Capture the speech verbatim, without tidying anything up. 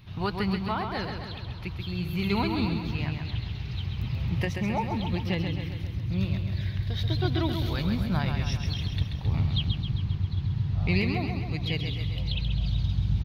Вот они падают, такие зелененькие. Это ж не могут быть оливки? Нет. Это что-то другое, не знаю, что это такое. Или могут быть оливки?